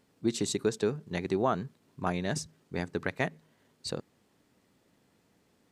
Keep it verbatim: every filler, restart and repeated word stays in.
which is equals to negative one minus, we have the bracket, so